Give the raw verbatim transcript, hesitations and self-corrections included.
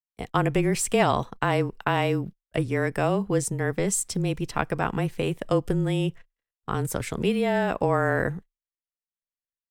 on a bigger scale. I, I, a year ago was nervous to maybe talk about my faith openly on social media or